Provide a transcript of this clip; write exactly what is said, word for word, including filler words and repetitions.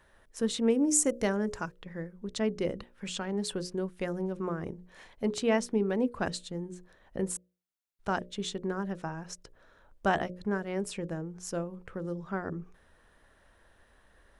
So she made me sit down and talk to her, which I did, for shyness was no failing of mine, and she asked me many questions, and thought she should not have asked, but I could not answer them, so 'twere little harm.